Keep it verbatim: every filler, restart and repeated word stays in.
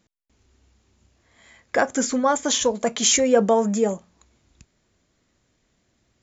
как ты с ума сошел так еще и обалдел